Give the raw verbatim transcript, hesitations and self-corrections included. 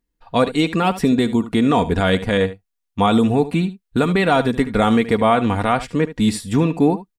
और एकनाथ शिंदे गुट के नौ विधायक है। मालूम हो कि लंबे राजनीतिक ड्रामे के बाद महाराष्ट्र में तीस जून को